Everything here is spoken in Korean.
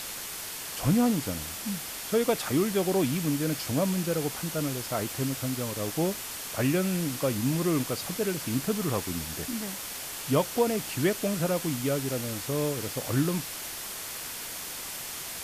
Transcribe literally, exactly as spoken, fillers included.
전혀 아니잖아요. 음. 저희가 자율적으로 이 문제는 중한 문제라고 판단을 해서 아이템을 선정을 하고 관련과 인물을 그러니까 섭외를 해서 인터뷰를 하고 있는데 네. 여권의 기획공사라고 이야기를 하면서 그래서 언론